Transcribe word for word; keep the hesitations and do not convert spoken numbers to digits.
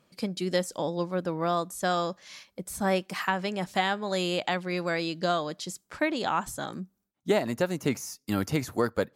You can do this all over the world. So it's like having a family everywhere you go, which is pretty awesome. Yeah, and it definitely takes, you know, it takes work, but